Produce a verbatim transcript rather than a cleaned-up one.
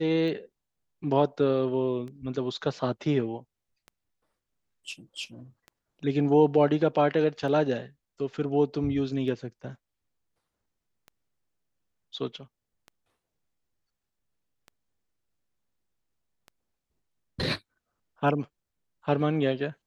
से बहुत वो मतलब उसका साथी है वो। अच्छा अच्छा। लेकिन वो बॉडी का पार्ट अगर चला जाए तो फिर वो तुम यूज नहीं कर सकता। सोचो। हर हर मान गया क्या?